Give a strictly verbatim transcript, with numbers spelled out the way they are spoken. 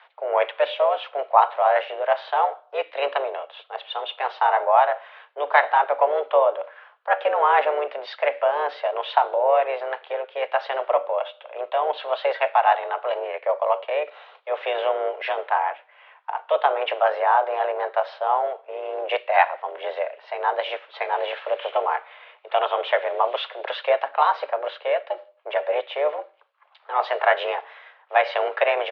com oito pessoas, com quatro horas de duração e trinta minutos. Nós precisamos pensar agora no cardápio como um todo, para que não haja muita discrepância nos sabores e naquilo que está sendo proposto. Então, se vocês repararem na planilha que eu coloquei, eu fiz um jantar ah, totalmente baseado em alimentação em, de terra, vamos dizer, sem nada, de, sem nada de frutos do mar. Então, nós vamos servir uma brusqueta clássica, brusqueta de aperitivo. A nossa entradinha vai ser um creme de